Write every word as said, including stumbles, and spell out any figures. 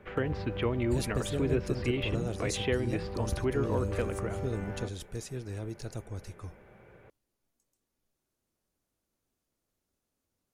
friends to join you in our Swiss Association by sharing this on Twitter or Telegram. De muchas especies de hábitat acuático.